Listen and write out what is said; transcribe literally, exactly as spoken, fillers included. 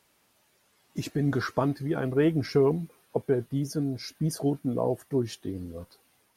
Ich bin gespannt wie ein Regenschirm, ob er diesen Spießrutenlauf durchstehen wird.